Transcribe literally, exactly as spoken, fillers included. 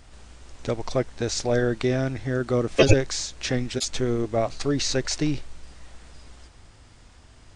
Double click this layer again here, go to physics, change this to about three sixty.